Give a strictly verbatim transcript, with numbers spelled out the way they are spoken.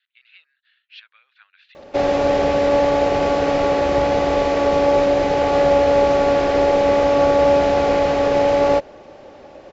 In him, Chabot found a